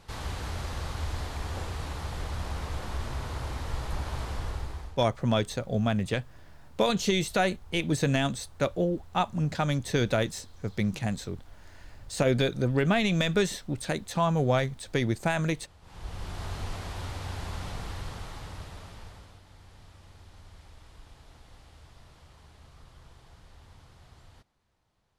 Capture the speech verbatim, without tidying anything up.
by a promoter or manager, but on Tuesday it was announced that all up and coming tour dates have been cancelled, so that the remaining members will take time away to be with family.